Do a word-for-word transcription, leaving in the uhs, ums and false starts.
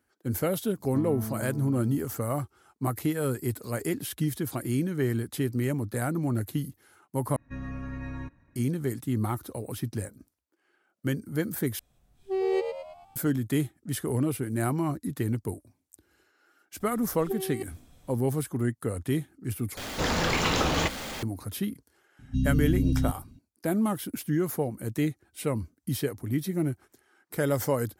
Den første grundlov fra atten niogfyrre markerede et reelt skifte fra enevælde til et mere moderne monarki, hvor kom enevældige magt over sit land. Men hvem fik selvfølgelig det, vi skal undersøge nærmere i denne bog. Spørger du Folketinget, og hvorfor skulle du ikke gøre det, hvis du tror demokrati, er meldingen klar. Danmarks styreform er det, som især politikerne kalder for et